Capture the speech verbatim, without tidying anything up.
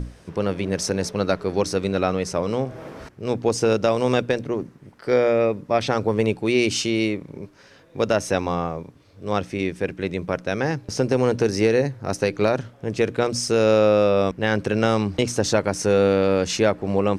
Până vineri să ne spună dacă vor să vină la noi sau nu. Nu pot să dau nume pentru că așa am convenit cu ei și vă dați seama, nu ar fi fair play din partea mea. Suntem în întârziere, asta e clar. Încercăm să ne antrenăm mix așa ca să și acumulăm